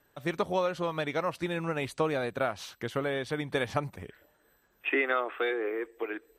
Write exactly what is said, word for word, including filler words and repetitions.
Ciertos jugadores sudamericanos tienen una historia detrás que suele ser interesante. Sí, no, fue por el,